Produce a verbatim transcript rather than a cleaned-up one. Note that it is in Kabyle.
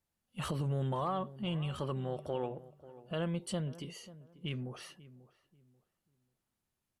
Ixdem umɣar ayen yexdem uqeṛṛu, armi d tameddit, yemmut.